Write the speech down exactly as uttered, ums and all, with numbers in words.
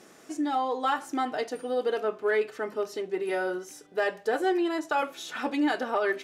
No, last month I took a little bit of a break from posting videos. That doesn't mean I stopped shopping at Dollar Tree.